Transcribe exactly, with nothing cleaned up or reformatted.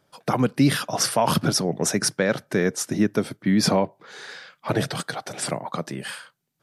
Da wir dich als Fachperson, als Experte jetzt hier bei uns haben, habe ich doch gerade eine Frage an dich.